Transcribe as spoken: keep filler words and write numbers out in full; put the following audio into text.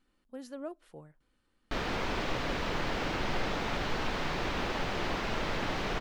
What is the rope for?